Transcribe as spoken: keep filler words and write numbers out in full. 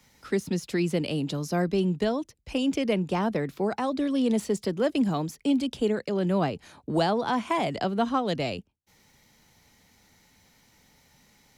Christmas trees and angels are being built, painted, and gathered for elderly and assisted living homes in Decatur, Illinois, well ahead of the holiday.